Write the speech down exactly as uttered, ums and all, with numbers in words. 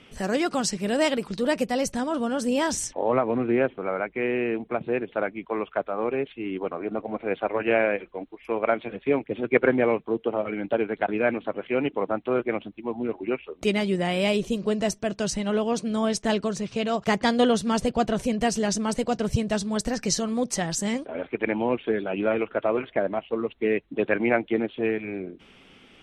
Cerroyo, consejero de Agricultura, ¿qué tal estamos? Buenos días. Hola, buenos días. Pues la verdad que un placer estar aquí con los catadores y, bueno, viendo cómo se desarrolla el concurso Gran Selección, que es el que premia los productos agroalimentarios de calidad en nuestra región y, por lo tanto, del que nos sentimos muy orgullosos. Tiene ayuda, ¿eh? Hay cincuenta expertos enólogos, no está el consejero catando los más de cuatrocientas, las más de cuatrocientas muestras, que son muchas, ¿eh? La verdad es que tenemos eh, la ayuda de los catadores, que además son los que determinan quién es el